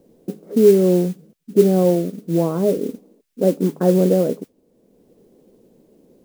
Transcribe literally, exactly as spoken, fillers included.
to, you know, why? Like, I wonder, like,